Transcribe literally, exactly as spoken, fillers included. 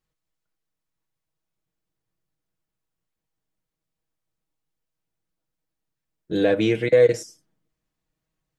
La birria es,